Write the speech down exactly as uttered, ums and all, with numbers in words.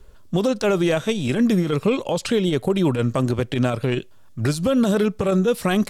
முதல் தடவையாக இரண்டு வீரர்கள் ஆஸ்திரேலிய கொடியுடன் பங்கு பெற்றினார்கள். பிரிஸ்பேன் நகரில் பிறந்த பிராங்க்